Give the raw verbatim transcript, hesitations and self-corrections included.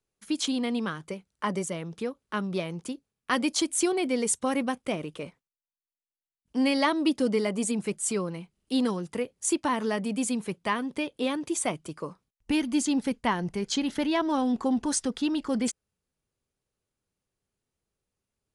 Officine animate, ad esempio, ambienti, ad eccezione delle spore batteriche. Nell'ambito della disinfezione, inoltre, si parla di disinfettante e antisettico. Per disinfettante ci riferiamo a un composto chimico des-